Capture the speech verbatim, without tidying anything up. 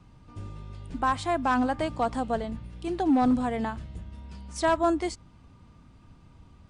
বাসায় বাংলাতেই কথা বলেন, কিন্তু মন ভরে না। শ্রাবন্তী